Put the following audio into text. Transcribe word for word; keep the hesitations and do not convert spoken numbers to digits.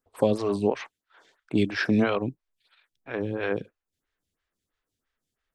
fazla zor diye düşünüyorum. Ee,